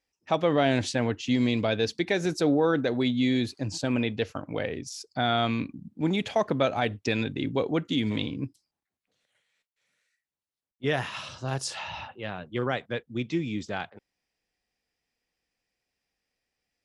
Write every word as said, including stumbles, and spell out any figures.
help everybody understand what you mean by this, because it's a word that we use in so many different ways. Um, when you talk about identity, what, what do you mean? Yeah, that's, yeah, you're right. That we do use that.